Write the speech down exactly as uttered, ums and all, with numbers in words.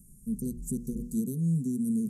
Klik fitur kirim di menu